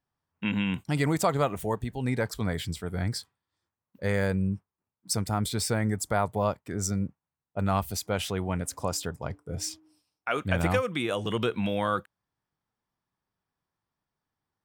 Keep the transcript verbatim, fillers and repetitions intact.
Mm-hmm. Again, we've talked about it before. People need explanations for things. And sometimes just saying it's bad luck isn't enough, especially when it's clustered like this. I would, I think I would be a little bit more